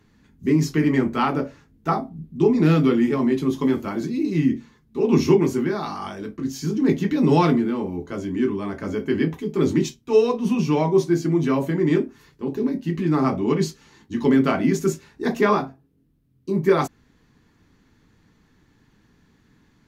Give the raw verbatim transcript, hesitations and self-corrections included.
bem experimentada, tá dominando ali realmente nos comentários. E todo jogo, você vê, ah, ele precisa de uma equipe enorme, né, o Casimiro lá na Cazé T V, porque transmite todos os jogos desse Mundial Feminino. Então tem uma equipe de narradores, de comentaristas e aquela interação.